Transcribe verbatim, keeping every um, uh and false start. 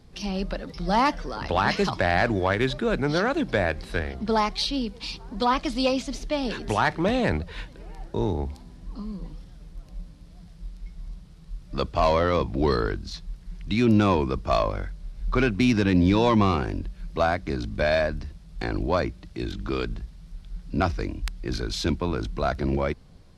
Okay, but a black light... Black well. is bad, white is good, and then there are other bad things. Black sheep. Black is the ace of spades. Black man. Ooh. Ooh. The power of words. Do you know the power? Could it be that in your mind, black is bad and white is good? Nothing is as simple as black and white.